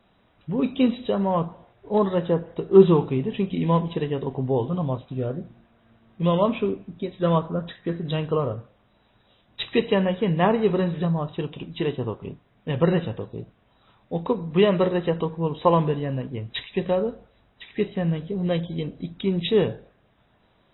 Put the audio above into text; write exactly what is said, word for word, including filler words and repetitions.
Bu ikkinchi jamoat o'n rakatni o'zi o'qiydi, chunki imom ikki rakat o'qib bo'ldi, namoz tugadi. Imom ham shu ikkinchi jamoat bilan chiqib ketsa jang qilaveradi. Chiqib ketgandan keyin narigi birinchi jamoat kirib turib ikki rakat o'qiydi. Ya'ni bir rakat o'qiydi. O'qib, bu ham bir rakat o'qib bo'lib salom bergandan keyin chiqib ketadi. Chiqib ketgandan keyin undan keyin ikkinchi